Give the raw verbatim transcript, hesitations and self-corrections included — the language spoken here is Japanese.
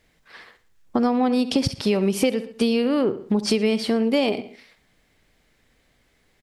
子供に景色を見せるっていうモチベーションで、